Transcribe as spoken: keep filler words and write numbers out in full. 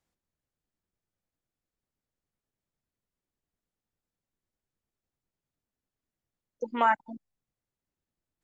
Tomara.